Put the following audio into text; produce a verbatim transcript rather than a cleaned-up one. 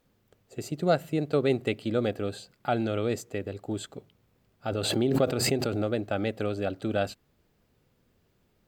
Se sitúa a ciento veinte kilómetros al noroeste del Cusco, a dos mil cuatrocientos noventa metros de altura.